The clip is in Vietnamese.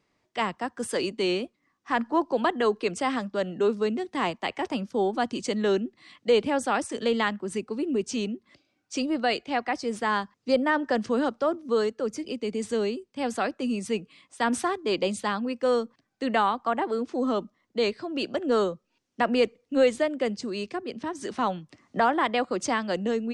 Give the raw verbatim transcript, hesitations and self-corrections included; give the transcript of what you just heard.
cả các cơ sở y tế. Hàn Quốc cũng bắt đầu kiểm tra hàng tuần đối với nước thải tại các thành phố và thị trấn lớn để theo dõi sự lây lan của dịch covid mười chín. Chính vì vậy, theo các chuyên gia, Việt Nam cần phối hợp tốt với Tổ chức Y tế Thế giới, theo dõi tình hình dịch, giám sát để đánh giá nguy cơ, từ đó có đáp ứng phù hợp để không bị bất ngờ. Đặc biệt, người dân cần chú ý các biện pháp dự phòng, đó là đeo khẩu trang ở nơi nguy